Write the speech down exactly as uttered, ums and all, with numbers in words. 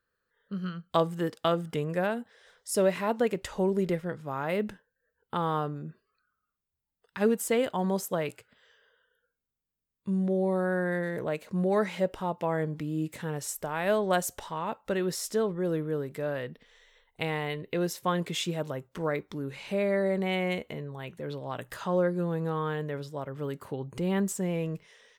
mm-hmm. of the of Dinga. So it had like a totally different vibe. Um, I would say almost like more like more hip hop R and B kind of style, less pop, but it was still really, really good. And it was fun because she had like bright blue hair in it, and like there was a lot of color going on. There was a lot of really cool dancing.